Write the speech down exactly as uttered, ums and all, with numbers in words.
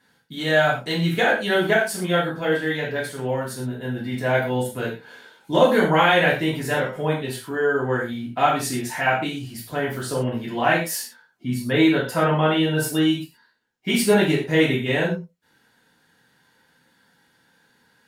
Yeah, and you've got, you know, you've got some younger players there. You got Dexter Lawrence in the in the D tackles, but Logan Ryan, I think, is at a point in his career where he obviously is happy. He's playing for someone he likes. He's made a ton of money in this league. He's going to get paid again.